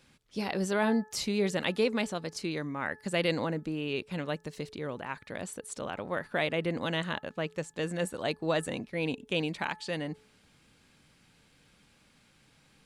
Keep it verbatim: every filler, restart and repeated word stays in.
Yeah, it was around two years in. I gave myself a two-year mark because I didn't want to be kind of like the fifty-year-old actress that's still out of work, right? I didn't want to have like this business that like wasn't gaining, gaining traction. And